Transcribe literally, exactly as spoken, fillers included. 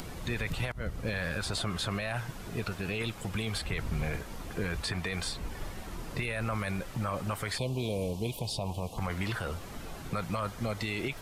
det der kan, øh, altså som, som er et reelt problemskabende øh, tendens, det er, når, man, når, når for eksempel øh, velfærdssamfundet kommer i vildhed. Når, når, når det ikke